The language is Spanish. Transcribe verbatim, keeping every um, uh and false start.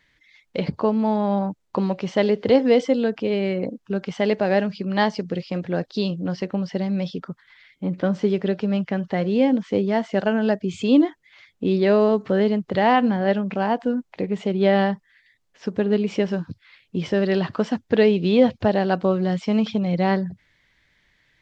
Es como, como que sale tres veces lo que, lo que sale pagar un gimnasio, por ejemplo, aquí. No sé cómo será en México. Entonces yo creo que me encantaría, no sé, ya cerraron la piscina y yo poder entrar, nadar un rato. Creo que sería súper delicioso. Y sobre las cosas prohibidas para la población en general.